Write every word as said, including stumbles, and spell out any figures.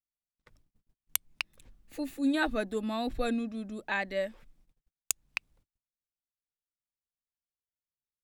Fufu nye ʋedomawo ƒe nuɖuɖu aɖe.